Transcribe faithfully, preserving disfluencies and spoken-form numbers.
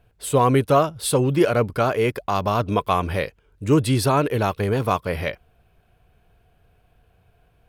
صامطہ سعودی عرب کا ایک آباد مقام ہے جو جیزان علاقہ میں واقع ہے۔